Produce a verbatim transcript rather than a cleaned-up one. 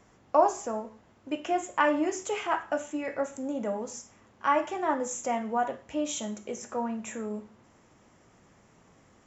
Also, because I used to have a fear of needles, I can understand what a patient is going through.